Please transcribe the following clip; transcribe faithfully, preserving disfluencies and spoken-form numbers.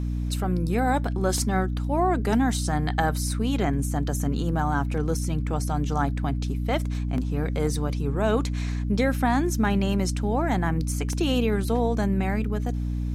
From Europe, listener Tor Gunnarsson of Sweden sent us an email after listening to us on July twenty-fifth, and here is what he wrote. Dear friends, my name is Tor, and I'm sixty-eight years old and married with a